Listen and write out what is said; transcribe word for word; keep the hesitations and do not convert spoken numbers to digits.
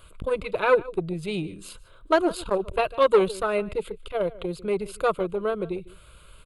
pointed out the disease. Let us hope that other scientific characters may discover the remedy.